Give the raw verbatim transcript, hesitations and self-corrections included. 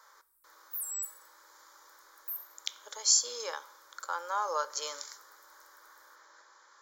россия канал один